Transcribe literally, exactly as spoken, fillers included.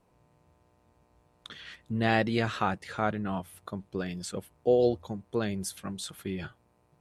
Nadia had had enough complaints of all complaints from Sofia.